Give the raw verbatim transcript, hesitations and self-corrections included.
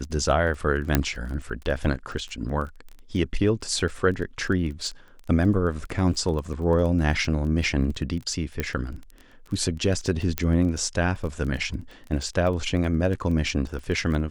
his desire for adventure and for definite Christian work, he appealed to Sir Frederick Treves, a member of the Council of the Royal National Mission to Deep-Sea Fishermen, who suggested his joining the staff of the mission and establishing a medical mission to the fishermen of